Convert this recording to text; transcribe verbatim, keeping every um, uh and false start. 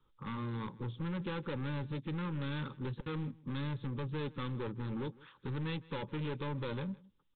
आ, उसमें ना क्या करना है, जैसे कि ना मैं जैसे मैं सिंपल से एक काम करते हैं हम लोग, जैसे मैं एक टॉपिक लेता हूँ पहले,